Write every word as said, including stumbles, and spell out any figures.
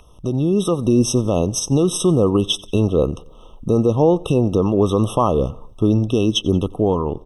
The news of these events no sooner reached England than the whole kingdom was on fire to engage in the quarrel.